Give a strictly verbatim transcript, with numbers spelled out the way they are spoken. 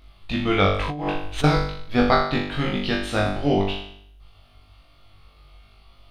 Die Müller tot, sagt, wer backt dem König jetzt sein Brot?